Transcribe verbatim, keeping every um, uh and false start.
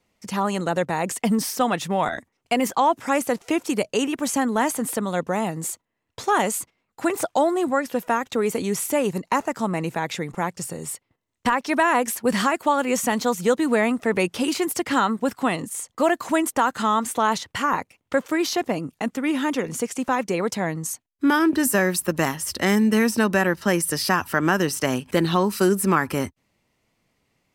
Italian leather bags, and so much more. And is all priced at fifty to eighty percent less than similar brands. Plus, Quince only works with factories that use safe and ethical manufacturing practices. Pack your bags with high-quality essentials you'll be wearing for vacations to come with Quince. Go to quince.com slash pack for free shipping and three sixty-five day returns. Mom deserves the best, and there's no better place to shop for Mother's Day than Whole Foods Market.